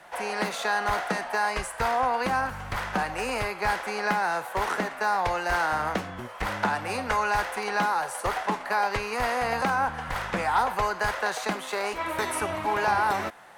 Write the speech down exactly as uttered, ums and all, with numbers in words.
לשנות את ההיסטוריה, אני הגעתי להפוך את העולם. אני נולדתי לעשות פה קריירה, בעבודת השם שיקפצו כולם.